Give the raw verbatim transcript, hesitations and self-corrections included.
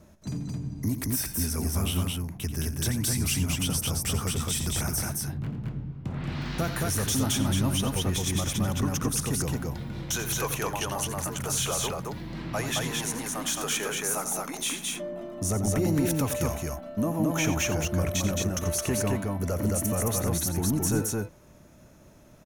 Nikt nie zauważył, kiedy James Yoshino przestał przychodzić do pracy. Tak zaczyna się najnowsza opowieść Marcina Bruczkowskiego. Czy w Tokio można znać bez śladu? A jeśli nie znać, to się zagubić? Zagubieni w Tokio. Nową książkę Marcina Bruczkowskiego, wydawnictwa Rostam Wspólnicy.